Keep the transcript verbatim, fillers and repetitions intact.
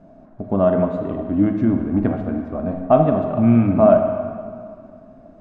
行われまして、僕 ユーチューブ で見てました。実はね。あ、見てました。うん、はい。